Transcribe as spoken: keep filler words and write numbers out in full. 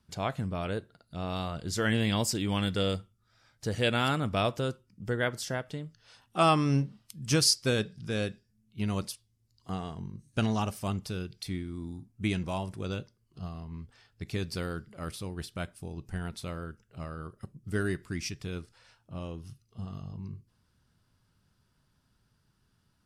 talking about it. Uh, is there anything else that you wanted to to hit on about the Big Rapids Trap Team? Um, just that that you know it's um, been a lot of fun to to be involved with it. Um, the kids are are so respectful. The parents are are very appreciative of um,